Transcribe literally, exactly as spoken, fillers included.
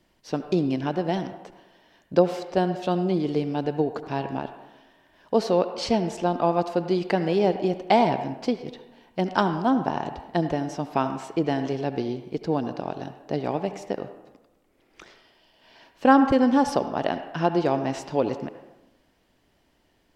som ingen hade vänt, doften från nylimmade bokpärmar och så känslan av att få dyka ner i ett äventyr, en annan värld än den som fanns i den lilla by i Tornedalen där jag växte upp. Fram till den här sommaren hade jag mest hållit mig